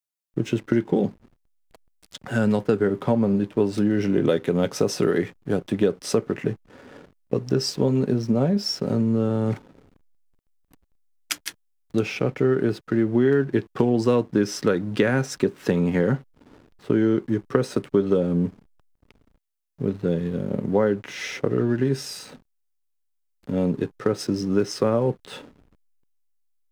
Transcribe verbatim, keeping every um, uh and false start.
which is pretty cool. And not that very common. It was usually like an accessory you had to get separately. But this one is nice, and uh, the shutter is pretty weird. It pulls out this like gasket thing here. So you, you press it with um with a uh, wired shutter release, and it presses this out.